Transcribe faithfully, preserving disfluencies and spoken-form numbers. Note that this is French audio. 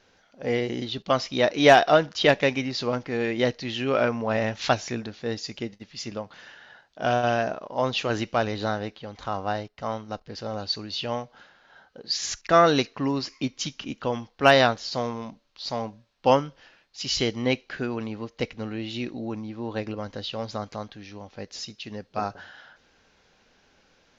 Et je pense qu'il y a, il y a un, il y a quelqu'un qui dit souvent qu'il y a toujours un moyen facile de faire ce qui est difficile. Donc, euh, on ne choisit pas les gens avec qui on travaille quand la personne a la solution. Quand les clauses éthiques et compliance sont, sont bonnes, si ce n'est qu'au niveau technologie ou au niveau réglementation, on s'entend toujours en fait. Si tu n'es pas